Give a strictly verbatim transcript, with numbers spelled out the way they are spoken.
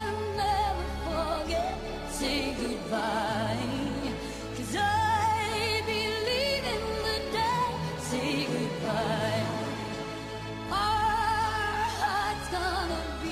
I'll never forget, say goodbye, 'cause I believe in the day, say goodbye.